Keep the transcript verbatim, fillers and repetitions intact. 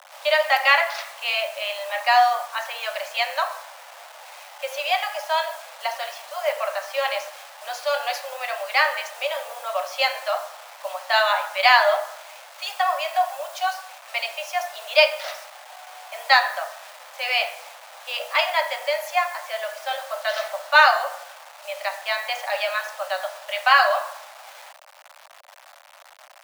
Quiero destacar que el mercado ha seguido creciendo, que si bien lo que son las solicitudes de exportaciones no, son, no es un número muy grande, es menos de un uno por ciento, como estaba esperado, sí estamos viendo muchos beneficios indirectos. En tanto, se ve que hay una tendencia hacia lo que son los contratos postpago, mientras que antes había más contratos prepago.